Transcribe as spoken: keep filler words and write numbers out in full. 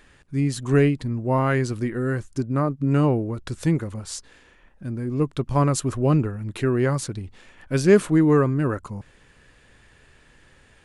These great and wise of the earth did not know what to think of us, and they looked upon us with wonder and curiosity, as if we were a miracle.